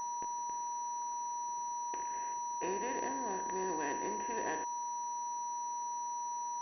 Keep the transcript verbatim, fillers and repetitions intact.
Aided and Lachman went into